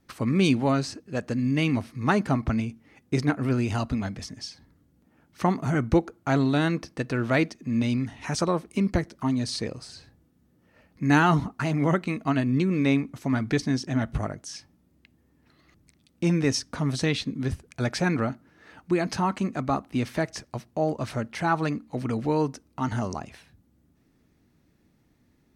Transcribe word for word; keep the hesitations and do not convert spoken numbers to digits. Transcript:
for me was that the name of my company is not really helping my business. From her book, I learned that the right name has a lot of impact on your sales. Now I am working on a new name for my business and my products. In this conversation with Alexandra, we are talking about the effect of all of her traveling over the world on her life.